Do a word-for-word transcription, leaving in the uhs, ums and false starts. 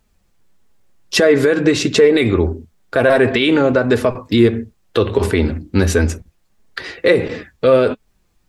ceai verde și ceai negru, care are teină, dar de fapt e tot cofeină, în esență. E,